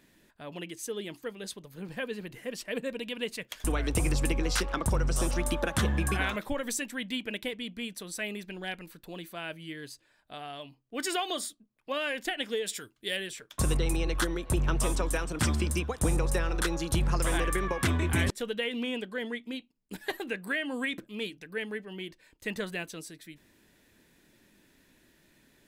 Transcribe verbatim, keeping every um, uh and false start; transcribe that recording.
I uh, want to get silly and frivolous with the. Do I even think of this ridiculous shit? I'm a quarter of a century deep, but I can't be beat. I'm a quarter of a century deep, and it can't be beat. So saying he's been rapping for twenty-five years, um, which is almost. Well, technically, it's true. Yeah, it is true. To the day me and the Grim reap me, I'm ten toes down, so I'm six feet deep. Windows down on the Benzie Jeep, hollering at a bimbo. Beep, beep, beep. Right, till the day me and the Grim reap meet. the Grim Reap meet. The Grim Reaper meet. Ten toes down, till I'm six feet.